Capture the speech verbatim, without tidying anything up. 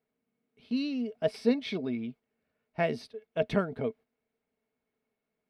he essentially has a turncoat.